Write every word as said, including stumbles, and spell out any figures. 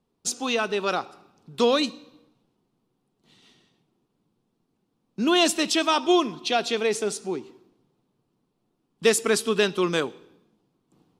spui adevărat. Doi, nu este ceva bun ceea ce vrei să spui despre studentul meu.